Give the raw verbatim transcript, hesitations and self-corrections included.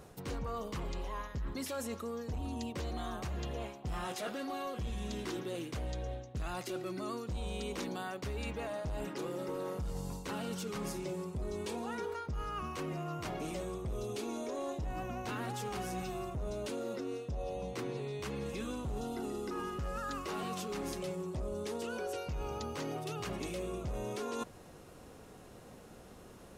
Mi so zikuli bena. Catch up in Molly, baby. Catch up in Molly, my baby. Oh, I choose you. You. I choose you. You. I choose you. You.